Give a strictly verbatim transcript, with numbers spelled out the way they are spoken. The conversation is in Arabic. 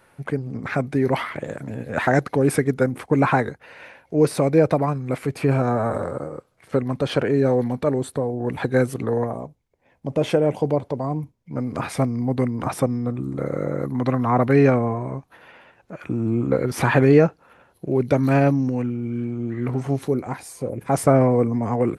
ممكن حد يروح، يعني حاجات كويسة جدا في كل حاجة. والسعودية طبعا لفيت فيها في المنطقة الشرقية والمنطقة الوسطى والحجاز، اللي هو المنطقة الشرقية الخبر طبعا من أحسن مدن، أحسن ال- المدن العربية ال- الساحلية، والدمام والهفوف والأحس الحسا والم-